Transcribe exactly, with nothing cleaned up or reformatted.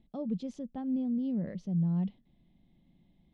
Oh, but just a thumbnail nearer, said Nod.